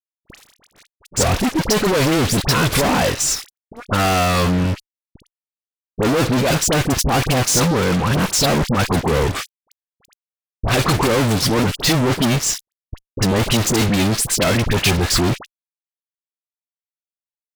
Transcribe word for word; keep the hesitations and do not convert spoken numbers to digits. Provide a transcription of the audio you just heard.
So I think the takeaway here is the time flies. Um, but look, we gotta start this podcast somewhere, and why not start with Michael Grove? Michael Grove was one of two rookies to make his debut as the starting pitcher this week.